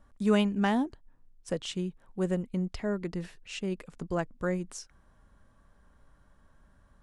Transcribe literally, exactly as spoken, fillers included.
"You ain't mad?" said she, with an interrogative shake of the black braids.